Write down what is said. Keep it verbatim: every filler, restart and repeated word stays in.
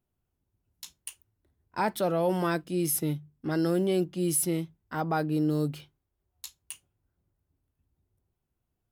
A chọrọ ụmụaka ise mana onye nke ise agbaghị n'oge.